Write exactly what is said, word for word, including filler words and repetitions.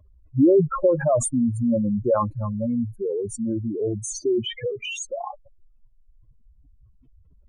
The old Courthouse Museum in downtown Waynesville is near the old stagecoach stop.